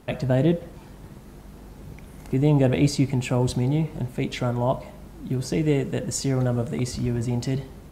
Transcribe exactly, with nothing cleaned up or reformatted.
activated. If you then go to E C U controls menu and feature unlock, you'll see there that the serial number of the E C U is entered.